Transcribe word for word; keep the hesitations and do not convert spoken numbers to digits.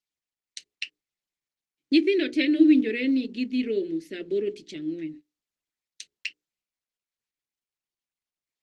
Nyithindo te nowinjore ni gidhi romo saa aboro tich ang'wen.